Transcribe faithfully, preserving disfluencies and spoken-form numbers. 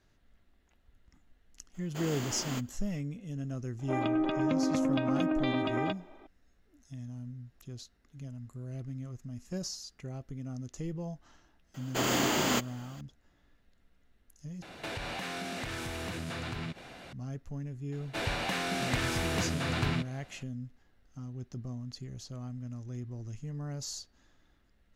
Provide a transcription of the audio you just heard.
Here's really the same thing in another view. Okay, this is from my point of view, and I'm just, again, I'm grabbing it with my fists, dropping it on the table, and then walking around. Okay. My point of view, this is an interaction uh, with the bones here. So I'm going to label the humerus,